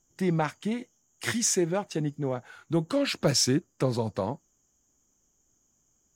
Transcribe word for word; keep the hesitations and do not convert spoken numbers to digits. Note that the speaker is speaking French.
c'était marqué Chris Evert, Yannick Noah. Donc, quand je passais, de temps en temps,